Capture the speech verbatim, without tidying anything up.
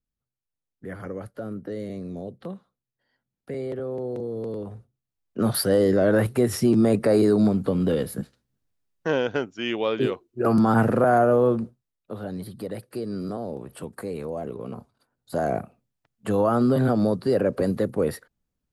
viajar bastante en moto, pero no sé, la verdad es que sí me he caído un montón de veces. Sí, igual Y yo. lo más raro, o sea, ni siquiera es que no choqué o algo, ¿no? O sea, yo ando en la moto y de repente, pues,